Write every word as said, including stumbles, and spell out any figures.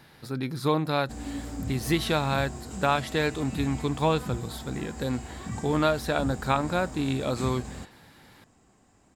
Also die Gesundheit, die Sicherheit darstellt und den Kontrollverlust verliert. Denn Corona ist ja eine Krankheit, die also